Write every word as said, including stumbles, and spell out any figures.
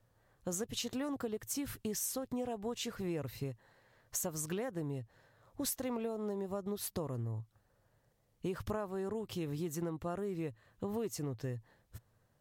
запечатлен коллектив из сотни рабочих верфи со взглядами, устремленными в одну сторону. Их правые руки в едином порыве вытянуты,